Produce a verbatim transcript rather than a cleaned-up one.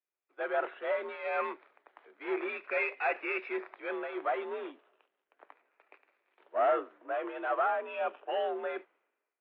завершением Великой Отечественной войны, во знаменование полной